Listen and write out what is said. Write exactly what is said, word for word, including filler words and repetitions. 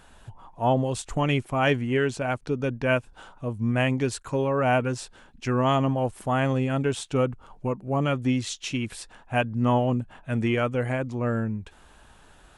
Almost twenty-five years after the death of Mangus Coloradus, Geronimo finally understood what one of these chiefs had known and the other had learned.